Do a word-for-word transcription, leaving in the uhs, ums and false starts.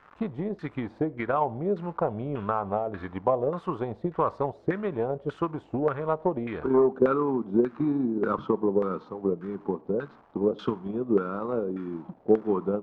que disse que seguirá o mesmo caminho na análise de balanços em situação semelhante sob sua relatoria. Eu quero dizer que a sua prorrogação para mim é importante, estou assumindo ela e concordando